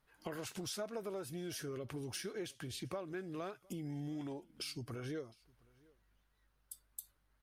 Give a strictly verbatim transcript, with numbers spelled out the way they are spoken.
El responsable de la disminució de la producció és principalment la immunosupressió.